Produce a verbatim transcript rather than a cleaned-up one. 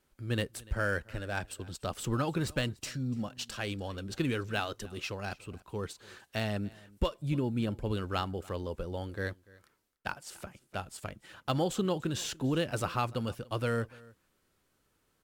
minutes per kind of episode and stuff, so we're not going to spend too much time on them. It's going to be a relatively short episode, of course, um, but you know me, I'm probably going to ramble for a little bit longer. That's fine, that's fine. I'm also not going to score it as I have done with the other